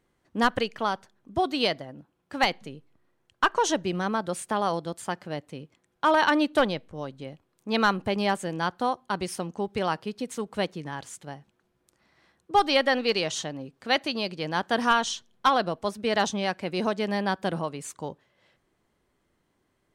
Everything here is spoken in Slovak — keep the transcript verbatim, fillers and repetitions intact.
Napríklad bod jeden. Kvety. Akože by mama dostala od otca kvety? Ale ani to nepôjde. Nemám peniaze na to, aby som kúpila kyticu v kvetinárstve. Bod jeden vyriešený. Kvety niekde natrháš, alebo pozbieraš nejaké vyhodené na trhovisku.